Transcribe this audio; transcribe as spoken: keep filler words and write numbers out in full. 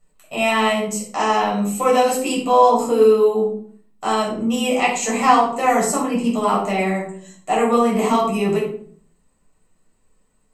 And um, for those people who um, need extra help, there are so many people out there that are willing to help you, but